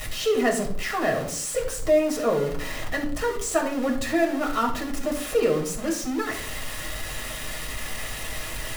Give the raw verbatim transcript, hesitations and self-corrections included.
She has a child six days old, and Tante Sunny would turn her out into the fields this night.